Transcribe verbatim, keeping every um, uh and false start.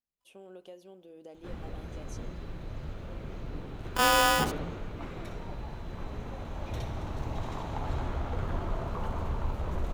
L'occasion de d'aller en Amérique latine.